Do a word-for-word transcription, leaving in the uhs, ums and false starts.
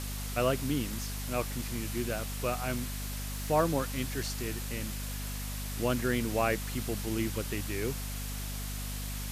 I like memes, and I'll continue to do that, but I'm far more interested in wondering why people believe what they do.